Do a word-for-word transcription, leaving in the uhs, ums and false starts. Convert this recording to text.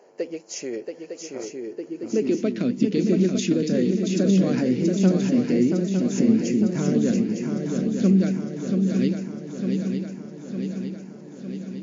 的益處，的益處，咩叫不求自己嘅益處咧？就係真愛係犧牲自己，成全他人。今日喺喺喺。